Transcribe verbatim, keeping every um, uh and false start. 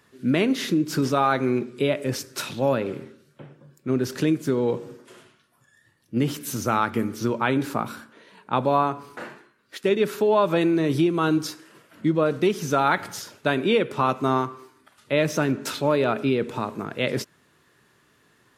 Menschen zu sagen, er ist treu. Nun, das klingt so nichtssagend, so einfach. Aber stell dir vor, wenn jemand über dich sagt, dein Ehepartner, er ist ein treuer Ehepartner. Er ist